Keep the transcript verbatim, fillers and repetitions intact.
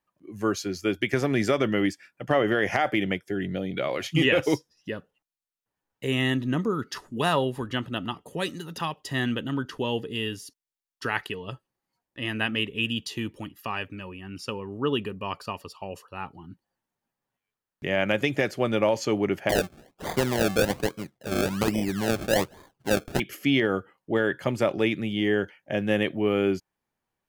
versus this, because some of these other movies are probably very happy to make thirty million dollars. Yes. Know? Yep. And number twelve, we're jumping up not quite into the top ten, but number twelve is Dracula. And that made eighty-two point five million. So a really good box office haul for that one. Yeah, and I think that's one that also would have had similar benefit, uh, maybe more for the Cape Fear, where it comes out late in the year, and then it was